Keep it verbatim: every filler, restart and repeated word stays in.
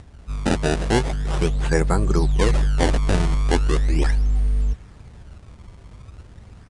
Se observan grupos